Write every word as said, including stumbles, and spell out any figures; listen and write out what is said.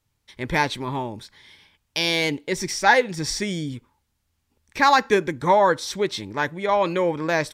and Patrick Mahomes. And it's exciting to see kind of like the, the guard switching. Like we all know over the last